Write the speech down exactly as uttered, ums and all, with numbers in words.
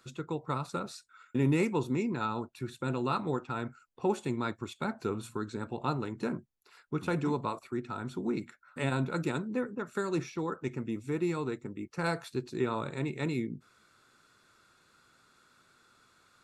statistical process. It enables me now to spend a lot more time posting my perspectives, for example, on LinkedIn, which I do about three times a week. And again, they're they're fairly short. They can be video, they can be text. It's, you know, any any